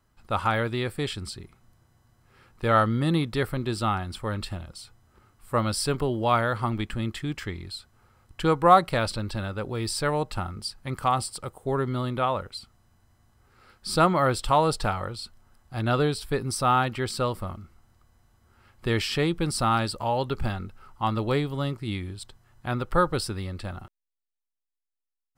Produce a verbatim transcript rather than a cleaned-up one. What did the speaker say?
the higher the efficiency. There are many different designs for antennas, from a simple wire hung between two trees to a broadcast antenna that weighs several tons and costs a quarter million dollars. Some are as tall as towers, and others fit inside your cell phone. Their shape and size all depend on the wavelength used and the purpose of the antenna.